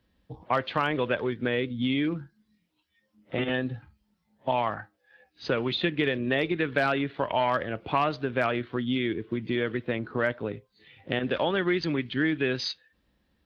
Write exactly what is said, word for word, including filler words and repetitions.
our triangle that we've made, U and R. So we should get a negative value for R and a positive value for U if we do everything correctly. And the only reason we drew this